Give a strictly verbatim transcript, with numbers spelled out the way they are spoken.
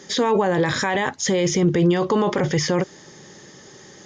Regresó a Guadalajara, se desempeñó como profesor